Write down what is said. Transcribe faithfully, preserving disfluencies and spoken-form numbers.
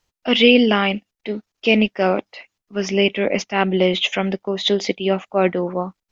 A rail line to Connecticut was later established from the coastal city of Cordova.